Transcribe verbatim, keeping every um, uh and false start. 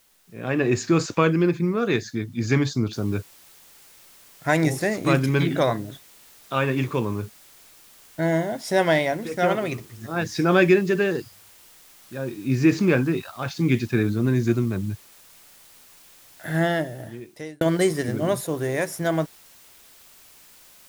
E, aynen eski o Spider-Man'in filmi var ya eski. İzlemişsindir sen de. O Hangisi? İlk, ilk Spider-Man'in olanlar. aynen ilk olanı. Hı, sinemaya gelmiş. Tekrar Sinemana mı gidip aynen, izlediniz? sinemaya gelince de ya izleyesim geldi. Açtım gece televizyondan izledim ben de. He, Yani televizyonda izledin. O nasıl oluyor ya? Sinemada